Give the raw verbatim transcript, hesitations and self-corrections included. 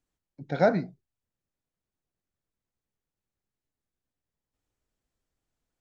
انت غبي.